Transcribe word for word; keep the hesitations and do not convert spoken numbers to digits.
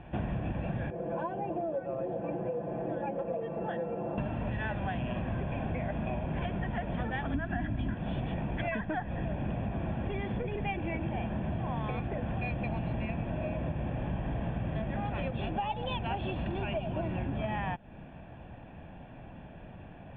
All they do is like, okay, this one. Get out of the way. Be careful. It's the picture of another. He's a sitting bedroom thing. Aww. She's riding it, but she's sleeping. Yeah.